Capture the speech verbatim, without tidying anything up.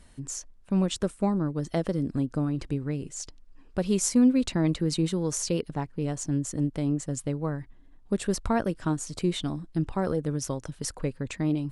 from which the former was evidently going to be raised. But he soon returned to his usual state of acquiescence in things as they were, which was partly constitutional and partly the result of his Quaker training.